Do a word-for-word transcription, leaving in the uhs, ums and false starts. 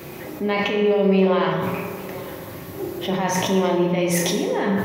Naquele homem lá. Churrasquinho ali da esquina?